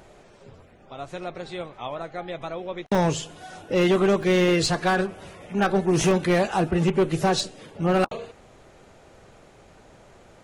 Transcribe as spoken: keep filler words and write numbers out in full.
Para hacer la presión, ahora cambia para Hugo Vitale. Eh, yo creo que sacar una conclusión que al principio quizás no era la...